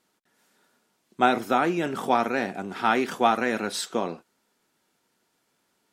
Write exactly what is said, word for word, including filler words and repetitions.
Mae'r ddau yn chwarae yng nghae chwarae'r ysgol.